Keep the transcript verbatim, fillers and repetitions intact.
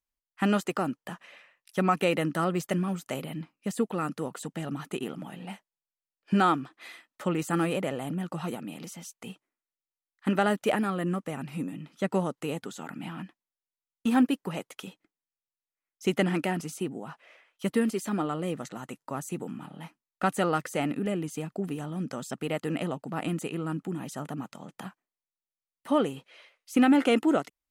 Hän nosti kantta, ja makeiden talvisten mausteiden ja suklaan tuoksu pelmahti ilmoille. Nam, Polly sanoi edelleen melko hajamielisesti. Hän väläytti Annalle nopean hymyn ja kohotti etusormeaan. Ihan pikkuhetki. Sitten hän käänsi sivua ja työnsi samalla leivoslaatikkoa sivummalle, katsellakseen ylellisiä kuvia Lontoossa pidetyn elokuva ensi-illan punaiselta matolta. Polly, sinä melkein pudot.